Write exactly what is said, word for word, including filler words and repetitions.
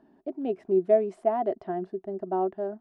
It makes me very sad at times to think about her.